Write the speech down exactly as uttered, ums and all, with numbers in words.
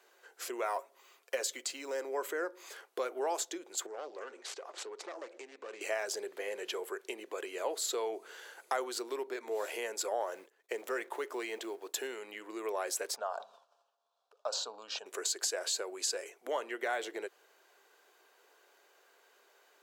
throughout S Q T land warfare, but we're all students. We're all learning stuff. So it's not like anybody has an advantage over anybody else. So I was a little bit more hands-on, and very quickly into a platoon, you really realize that's not a solution for success, so we say. One, your guys are going to